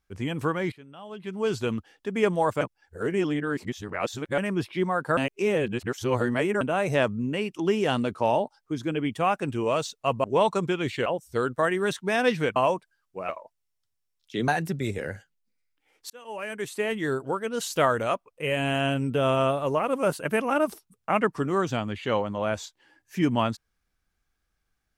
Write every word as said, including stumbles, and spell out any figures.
with the information, knowledge, and wisdom to be a more effective leader. My name is G. Mark Hartman, and I have Nate Lee on the call, who's going to be talking to us about welcome to the show, third-party risk management. Out well, G. Glad to be here. So I understand you're working a startup, and uh, a lot of us, I've had a lot of entrepreneurs on the show in the last few months.